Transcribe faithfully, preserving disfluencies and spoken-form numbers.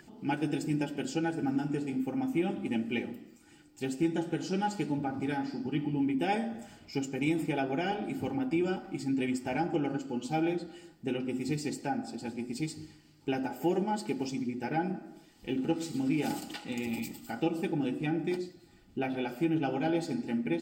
Más de trescientas personas demandantes de información y de empleo. trescientas personas que compartirán su currículum vitae, su experiencia laboral y formativa y se entrevistarán con los responsables de los dieciséis stands, esas dieciséis plataformas que posibilitarán el próximo día eh, catorce, como decía antes, las relaciones laborales entre empresas